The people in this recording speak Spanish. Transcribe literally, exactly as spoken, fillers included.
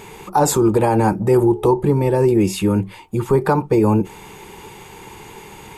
Azulgrana debutó Primera División y fue campeón.